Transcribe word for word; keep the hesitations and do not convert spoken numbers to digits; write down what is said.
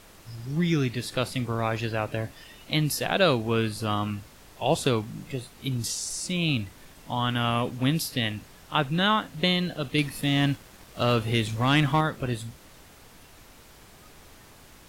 really disgusting barrages out there. And Sato was um, also just insane on uh, Winston. I've not been a big fan of his Reinhardt, but his